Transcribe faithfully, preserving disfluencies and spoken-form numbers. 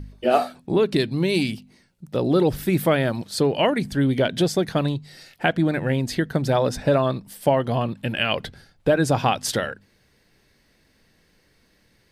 Yeah. Look at me, the little thief I am. So already three, we got Just Like Honey, Happy When It Rains, Here Comes Alice, Head On, Far Gone, and Out. That is a hot start.